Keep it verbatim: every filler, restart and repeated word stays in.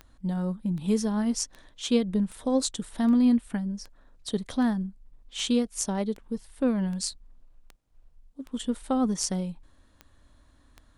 No, in his eyes she had been false to family and friends, to the clan. She had sided with foreigners. What would her father say?